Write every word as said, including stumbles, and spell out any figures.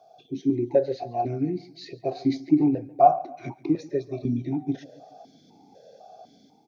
Les possibilitats assenyalades, si persistira l'empat, aquest es dirimirà per sorteig.